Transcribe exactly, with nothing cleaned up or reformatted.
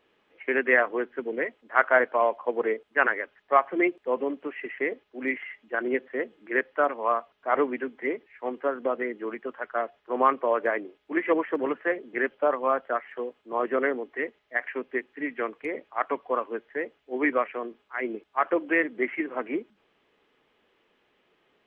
ছেড়ে দেওয়া হয়েছে বলে ঢাকায় পাওয়া খবরে জানা গেছে। প্রাথমিক তদন্ত শেষে পুলিশ জানিয়েছে গ্রেপ্তার হওয়া কারো বিরুদ্ধে সন্ত্রাসবাদে জড়িত থাকার প্রমাণ পাওয়া যায়নি। পুলিশ অবশ্য বলেছে গ্রেপ্তার হওয়া চারশো নয় জনের মধ্যে একশো তেত্রিশ জনকে আটক করা হয়েছে অভিবাসন আইনে। আটকদের বেশিরভাগই